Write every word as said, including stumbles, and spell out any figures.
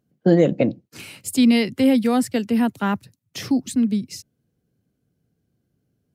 nødhjælp ind. Stine, det her jordskælv, det har dræbt tusindvis